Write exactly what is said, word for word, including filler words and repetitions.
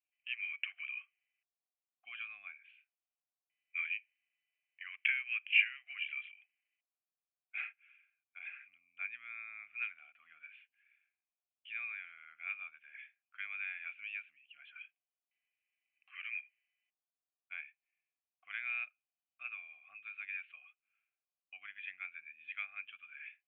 どこだ？工場の前です。何？予定はじゅうごじだぞ。何分不慣れな同業です。昨日の夜、金沢出て、車で休み休み行きました。車？はい。これが、あと半年先ですと、北陸新幹線でにじかんはんちょっとで